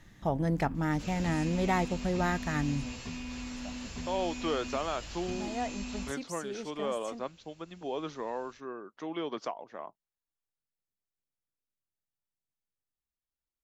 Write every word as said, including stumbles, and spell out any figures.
ขอเงินกลับมาแค่นั้นไม่ได้ก็ค่อยว่ากัน哦，对，咱俩周，没错，你说对了。咱们从温尼伯的时候是周六的早上。